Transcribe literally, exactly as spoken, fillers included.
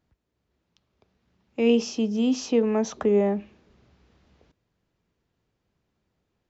эй си ди си в москве